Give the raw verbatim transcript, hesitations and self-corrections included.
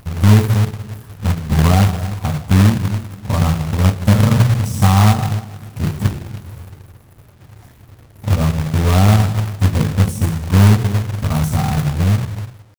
untuk membuat hati orang tua tersakiti. Orang tua tidak tersinggung perasaannya,